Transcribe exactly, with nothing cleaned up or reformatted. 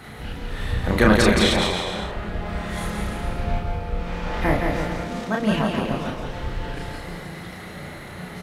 I'm gonna take a shower. Alright, let me help you.